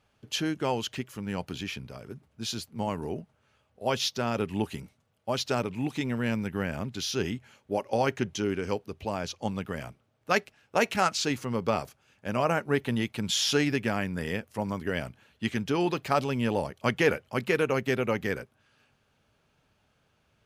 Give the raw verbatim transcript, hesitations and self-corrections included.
Two goals kicked from the opposition, David. This is my rule. I started looking. I started looking around the ground to see what I could do to help the players on the ground. They they can't see from above, and I don't reckon you can see the game there from the ground. You can do all the cuddling you like. I get it. I get it. I get it. I get it.